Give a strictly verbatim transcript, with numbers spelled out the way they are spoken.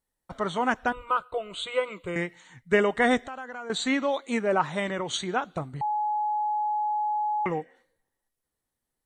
Las personas están más conscientes de lo que es estar agradecido y de la generosidad también.